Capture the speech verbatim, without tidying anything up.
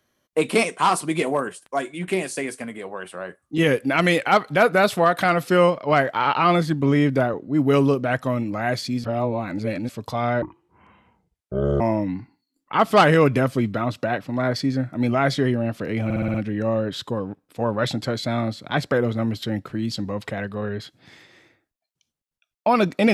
it can't possibly get worse. Like, you can't say it's going to get worse, right? Yeah, I mean, I, that that's where I kind of feel like I honestly believe that we will look back on last season and for Clyde. Um, I feel like he'll definitely bounce back from last season. I mean, last year he ran for eight hundred yards, scored four rushing touchdowns. I expect those numbers to increase in both categories. On a, in